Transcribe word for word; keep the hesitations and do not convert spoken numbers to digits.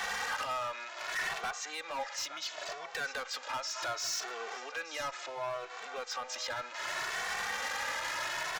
Ähm, was eben auch ziemlich gut dann dazu passt, dass äh, Odin ja vor über zwanzig Jahren